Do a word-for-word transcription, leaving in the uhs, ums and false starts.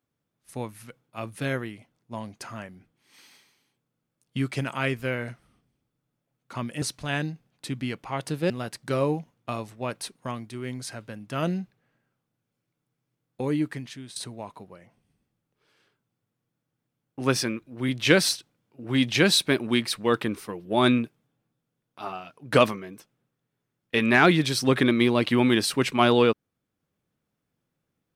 for v- a very long time. You can either come in this plan to be a part of it and let go of what wrongdoings have been done, or you can choose to walk away. Listen, we just we just spent weeks working for one uh, government, and now you're just looking at me like you want me to switch my loyalty.